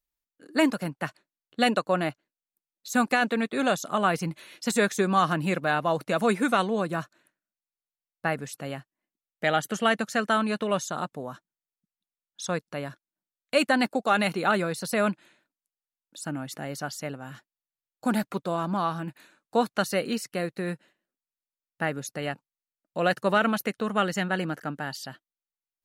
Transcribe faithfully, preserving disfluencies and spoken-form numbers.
Lentokenttä. Lentokone. Se on kääntynyt ylös alaisin. Se syöksyy maahan hirveää vauhtia. Voi hyvä luoja. Päivystäjä. Pelastuslaitokselta on jo tulossa apua. Soittaja. Ei tänne kukaan ehdi ajoissa. Se on... Sanoista ei saa selvää. Kone putoaa maahan. Kohta se iskeytyy. Päivystäjä. Oletko varmasti turvallisen välimatkan päässä?